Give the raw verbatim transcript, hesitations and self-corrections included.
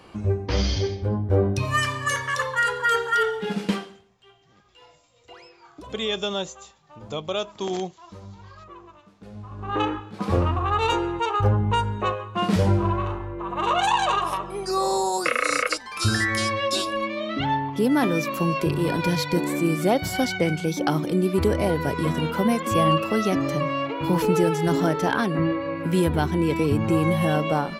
Преданность, доброту. GEMALOS punkt de unterstützt Sie selbstverständlich auch individuell bei Ihren kommerziellen Projekten. Rufen Sie uns noch heute an. Wir machen Ihre Ideen hörbar.